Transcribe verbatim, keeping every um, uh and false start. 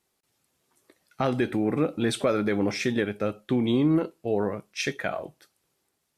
Al detour le squadre devono scegliere tra "tune in" o "check out".